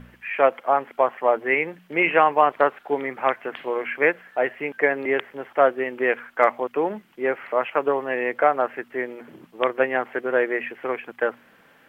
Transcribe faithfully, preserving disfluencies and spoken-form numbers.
շատ անսպասված էին։ Մի ժամվա ընթացքում իմ հարցը որոշվեց, այսինքն ես նստած էի այնտեղ կախոտում եւ աշխատողները եկան, ասեցին Վարդանյան, собирай вещи, срочно ты